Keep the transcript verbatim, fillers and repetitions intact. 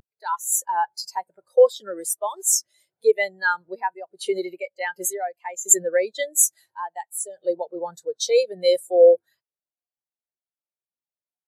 us uh, to take a precautionary response. Given um, we have the opportunity to get down to zero cases in the regions, uh, that's certainly what we want to achieve, and therefore